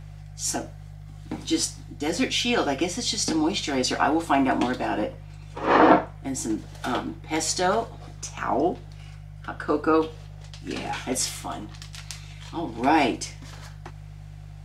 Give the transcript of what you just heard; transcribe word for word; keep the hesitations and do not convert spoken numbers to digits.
So just Desert Shield, I guess it's just a moisturizer. I will find out more about it. And some um, pesto towel, hot cocoa. Yeah, it's fun. All right.